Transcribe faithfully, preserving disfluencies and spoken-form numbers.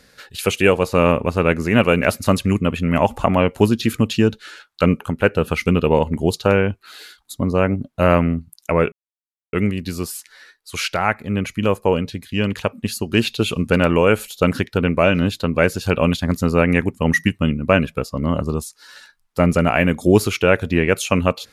ich verstehe auch, was er was er da gesehen hat, weil in den ersten zwanzig Minuten habe ich ihn mir auch ein paar Mal positiv notiert, dann komplett, da verschwindet aber auch ein Großteil, muss man sagen. Ähm, aber irgendwie dieses so stark in den Spielaufbau integrieren klappt nicht so richtig, und wenn er läuft, dann kriegt er den Ball nicht, dann weiß ich halt auch nicht, dann kannst du sagen, ja gut, warum spielt man ihm den Ball nicht besser, ne? Also das dann seine eine große Stärke, die er jetzt schon hat,